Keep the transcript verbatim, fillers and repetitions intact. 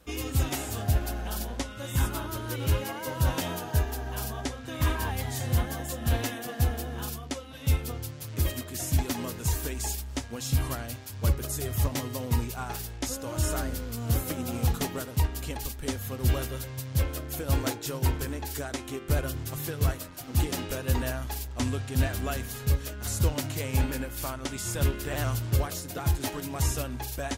If you could see a mother's face when she crying, wipe a tear from a lonely eye. Start sighing, Feeny and Coretta can't prepare for the weather. Feeling like Joe Bennett, gotta get better. I feel like I'm getting better now. I'm looking at life. A storm came and it finally settled down. Watch the doctors bring my son back.